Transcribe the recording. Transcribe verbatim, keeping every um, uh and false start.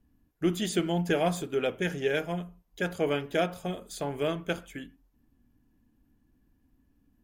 Lotissement Terrasse de la Perrière, quatre-vingt-quatre, cent vingt Pertuis